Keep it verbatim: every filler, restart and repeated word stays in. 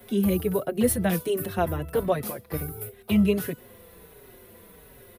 की है कि वो अगले सदारती इंतखाबात का बॉयकॉट करें। इंडियन